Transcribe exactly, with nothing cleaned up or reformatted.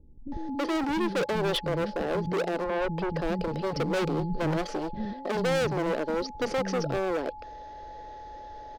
With our beautiful English butterflies, the admiral, peacock, and painted lady, La Massey, as well as many others, the sexes are alike.